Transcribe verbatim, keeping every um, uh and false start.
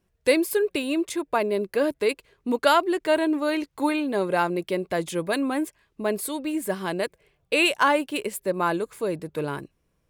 تٔمۍ سُنٛد ٹیم چھُ پننٮ۪ن قحطٕکۍ مُقابلہٕ کرن وٲلۍ کُلۍ نوٚوراونہٕ کٮ۪ن تجربن منٛز منصوٗبی ذہانت اے آیی کہِ استعمالُک فٲیدٕ تُلان۔